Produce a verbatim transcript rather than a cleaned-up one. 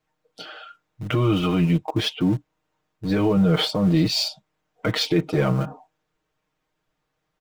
douze rue du Coustou, zéro neuf, cent dix, Ax-les-Thermes